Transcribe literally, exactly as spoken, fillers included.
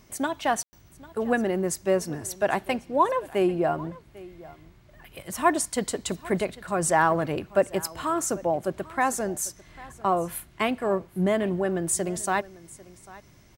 It's not just women in this business, but I think one of the, um, it's hard to, to, to predict causality, but it's possible that the presence of anchor men and women sitting side